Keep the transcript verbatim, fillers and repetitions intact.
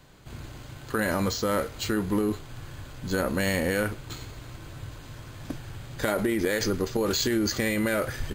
Print on the side, True Blue, Jumpman Air. Caught these actually before the shoes came out.